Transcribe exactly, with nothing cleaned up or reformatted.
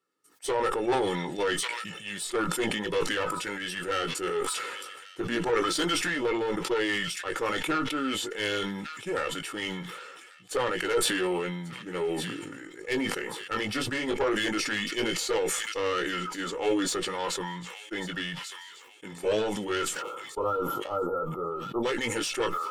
Sonic alone, like, you start thinking about the opportunities you've had to to be a part of this industry, let alone to play iconic characters, and, yeah, between Sonic and Ezio and, you know, anything. I mean, just being a part of the industry in itself uh, is, is always such an awesome thing to be involved with. But I've, I've had the, the lightning has struck